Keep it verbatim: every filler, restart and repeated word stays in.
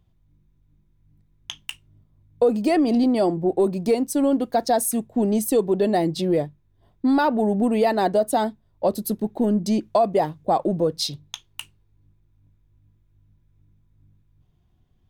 Ogige Millennium bụ ogige ntụrụndụ kachasị ukwuu n'isi obodo Naịjirịa, mma gburugburu ya na-adọta ọtụtụ puku ndị ọbịa kwa ụbọchị.